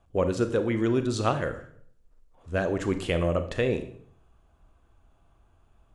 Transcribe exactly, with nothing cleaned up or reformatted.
What is it that we really desire? That which we cannot obtain.